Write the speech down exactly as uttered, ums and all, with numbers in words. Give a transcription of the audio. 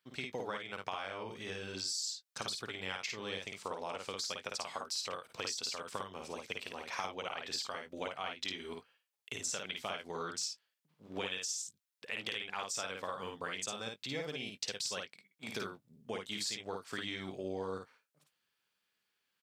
people writing a bio is comes pretty naturally. I think for a lot of folks, like that's a hard start place to start from, of like thinking like, how would I describe what I do in seventy-five words when it's, and getting outside of our own brains on that. Do you have any tips, like either what you've seen work for you or